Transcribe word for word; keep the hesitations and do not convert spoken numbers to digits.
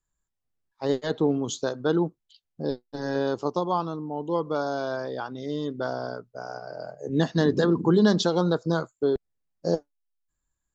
حياته ومستقبله. آه، فطبعا الموضوع بقى يعني ايه بقى, بقى ان احنا نتقابل كلنا انشغلنا في في